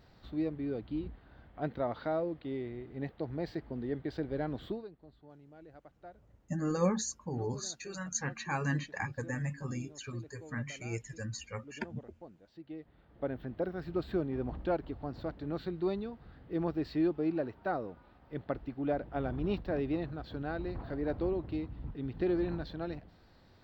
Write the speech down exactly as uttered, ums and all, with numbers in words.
su vida han vivido aquí, han trabajado, que en estos meses, cuando ya empieza el verano, suben con sus animales a pastar. In lower schools, students are challenged academically through differentiated instruction. Así que, para enfrentar esta situación y demostrar que Juan Sastre no es el dueño, hemos decidido pedirle al Estado, en particular a la ministra de Bienes Nacionales, Javiera Toro, que el Ministerio de Bienes Nacionales